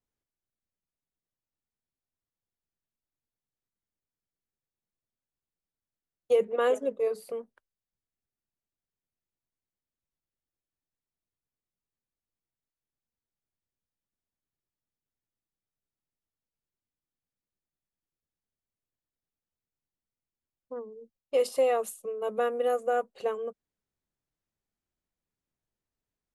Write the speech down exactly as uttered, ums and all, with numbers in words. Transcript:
Yetmez mi diyorsun? Hı. Ya şey aslında ben biraz daha planlı